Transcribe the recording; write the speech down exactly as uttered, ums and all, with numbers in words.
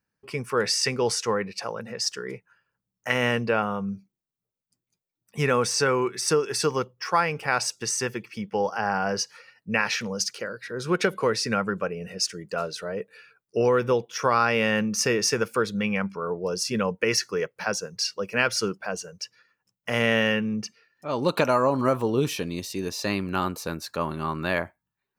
looking for a single story to tell in history. And, um, you know, so, so, so they'll try and cast specific people as nationalist characters, which of course, you know, everybody in history does, right? Or they'll try and say, say the first Ming emperor was, you know, basically a peasant, like an absolute peasant. And well, look at our own revolution. You see the same nonsense going on there.